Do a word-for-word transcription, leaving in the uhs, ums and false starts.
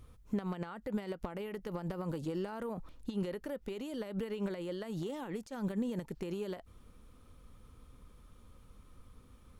நம்ம நாட்டு மேல படையெடுத்து வந்தவங்க எல்லாரும் இங்க இருக்கிற பெரிய லைப்ரரிங்களை எல்லாம் ஏன் அழிச்சாங்கன்னு எனக்கு தெரியல.